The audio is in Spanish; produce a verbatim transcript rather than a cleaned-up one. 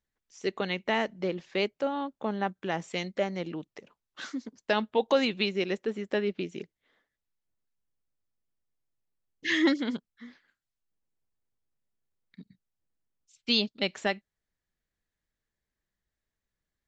Se conecta del feto con la placenta en el útero. Está un poco difícil, esta sí está difícil. Sí, exacto.